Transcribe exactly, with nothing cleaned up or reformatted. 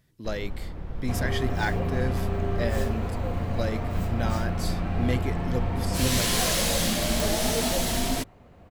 like being sexually active and like not make it look seem like